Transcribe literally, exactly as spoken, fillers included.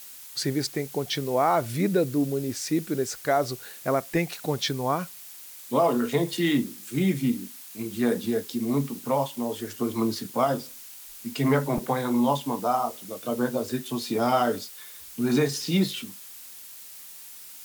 O serviço tem que continuar, a vida do município, nesse caso, ela tem que continuar? Cláudio, a gente vive um dia a dia aqui muito próximo aos gestores municipais, e quem me acompanha no nosso mandato, através das redes sociais, no exercício